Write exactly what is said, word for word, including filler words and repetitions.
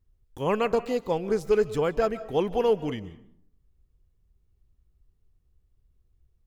কর্ণাটকে কংগ্রেস দলের জয়টা আমি কল্পনাও করিনি!